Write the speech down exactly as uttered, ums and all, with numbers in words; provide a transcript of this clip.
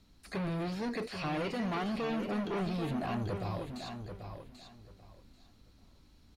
Gemüse, Getreide, Mandeln und Oliven angebaut.